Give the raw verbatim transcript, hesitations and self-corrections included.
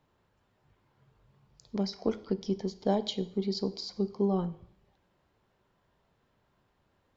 во сколько какие то сдачи вырезал свой клан